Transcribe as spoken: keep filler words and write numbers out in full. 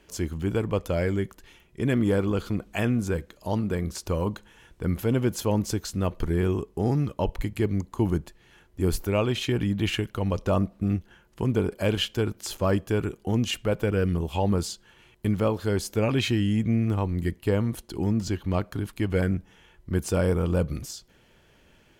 sich wieder beteiligt in einem jährlichen Anzac-Andenkstag, dem fünfundzwanzigsten April, und abgegeben Covid, die australische jüdische Kombattanten von der ersten, zweiten und späteren Milchames, in welcher australische Jiden haben gekämpft und sich Makriv gewähnt mit seinen Lebens.